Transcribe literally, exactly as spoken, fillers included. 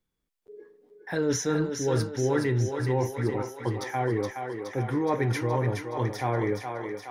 Ellison was born in North York, Ontario, but grew up in Toronto, Ontario.